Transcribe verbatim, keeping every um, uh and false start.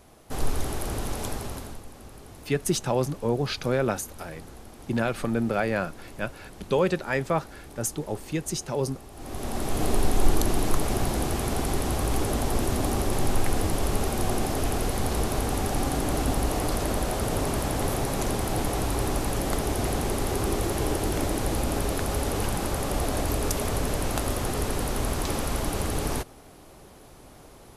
vierzigtausend Euro Steuerlast ein, innerhalb von den drei Jahren. Ja? Bedeutet einfach, dass du auf vierzigtausend